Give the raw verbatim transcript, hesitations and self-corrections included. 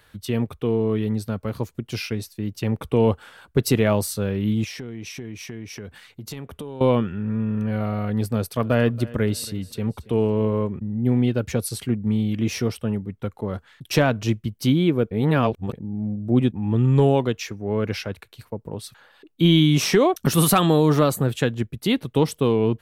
и тем, кто, я не знаю, поехал в путешествие, и тем, кто потерялся, и еще, еще, еще, еще, и тем, кто, не знаю, страдает депрессией, тем, кто не умеет общаться с людьми или еще что-нибудь такое. Чат джи пи ти в этом будет много чего решать, каких вопросов. И еще, что самое ужасное в чат джи пи ти, это то, что